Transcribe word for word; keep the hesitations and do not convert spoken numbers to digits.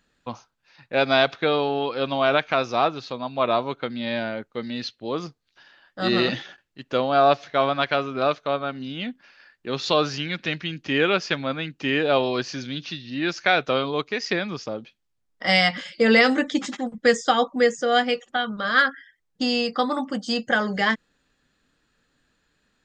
É, na época eu, eu não era casado, eu só namorava com a minha, com a minha esposa. E Aham. então ela ficava na casa dela, ficava na minha. Eu sozinho o tempo inteiro, a semana inteira, ou esses vinte dias, cara, eu tava enlouquecendo, sabe? É, eu lembro que tipo, o pessoal começou a reclamar que, como não podia ir para lugar